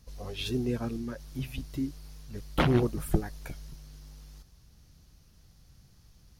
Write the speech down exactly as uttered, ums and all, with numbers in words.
ont généralement évité les tours de flaque.